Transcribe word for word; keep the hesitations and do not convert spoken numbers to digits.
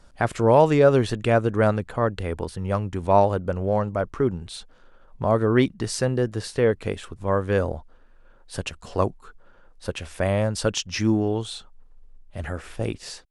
After all the others had gathered round the card tables and young Duval had been warned by Prudence, Marguerite descended the staircase with Varville. Such a cloak, such a fan, such jewels, and her face.